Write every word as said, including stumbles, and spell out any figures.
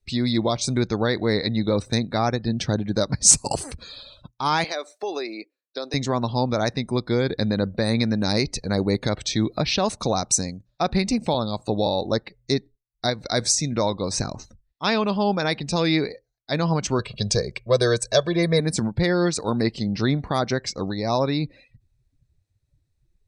Pew, you watch them do it the right way, and you go, thank God I didn't try to do that myself. I have fully done things around the home that I think look good, and then a bang in the night, and I wake up to a shelf collapsing, a painting falling off the wall. Like it, I've I've seen it all go south. I own a home, and I can tell you, I know how much work it can take. Whether it's everyday maintenance and repairs or making dream projects a reality,